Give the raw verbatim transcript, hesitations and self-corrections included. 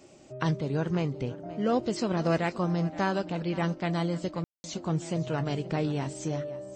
Anteriormente, López Obrador ha comentado que abrirán canales de comercio con Centroamérica y Asia.